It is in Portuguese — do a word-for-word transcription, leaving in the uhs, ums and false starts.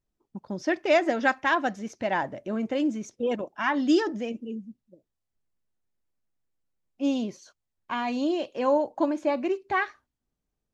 Com certeza, eu já estava desesperada. Eu entrei em desespero, ali eu entrei em desespero. Isso. Aí eu comecei a gritar.